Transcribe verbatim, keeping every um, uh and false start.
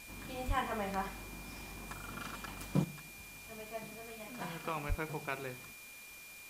พี่นิชาทำไมคะทำไมกันถึงไม่ยันกล้องไม่ค่อยโฟกัสเลย